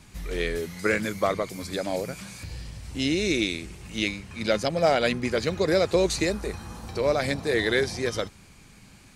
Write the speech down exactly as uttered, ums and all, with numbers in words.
eh, Brenes Barba, como se llama ahora, y, y, y lanzamos la, la invitación cordial a todo Occidente, toda la gente de Grecia.